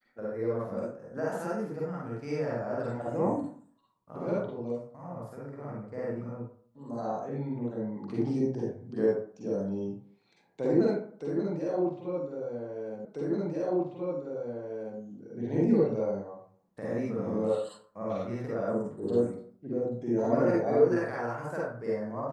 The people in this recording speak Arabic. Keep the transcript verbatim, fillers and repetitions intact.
لا هي ما- لا الصعيدي في الجامعة الأمريكية أقدم منه. أقدم؟ اه. بجد والله. اه الصعيدي في الجامعة الأمريكية قديم أوي. مع انه كان جميل جدا بجد يعني. تقريبا تقريبا دي اول بطولة ل- تقريبا دي اول بطولة ل- لهنيدي ولا تقريبا اه. ولا اه دي هتبقى أول بطولة بجد ليه. بجد يا عم، بيقول لك بيقول لك عامل. على حسب يعني